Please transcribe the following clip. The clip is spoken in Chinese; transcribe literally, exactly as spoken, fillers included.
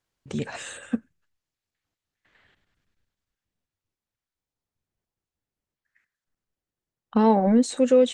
低了。哦，我们苏州